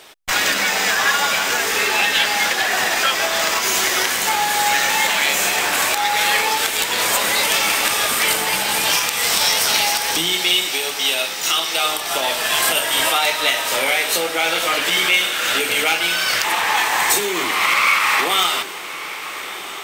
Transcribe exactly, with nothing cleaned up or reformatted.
B main will be a countdown for thirty-five laps, alright? So drivers on the B main will be running two, one.